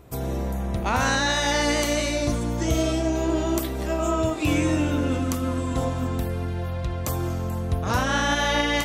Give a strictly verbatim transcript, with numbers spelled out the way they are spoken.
I think of you. I